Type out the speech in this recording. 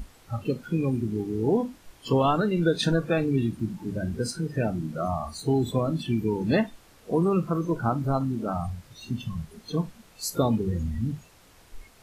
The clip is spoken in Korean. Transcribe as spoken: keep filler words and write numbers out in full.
합격 특명도 보고 좋아하는 임백천의 백뮤직 듣고 다니까 상쾌합니다. 소소한 즐거움에 오늘 하루도 감사합니다. 신청하겠죠? 스탄드웨인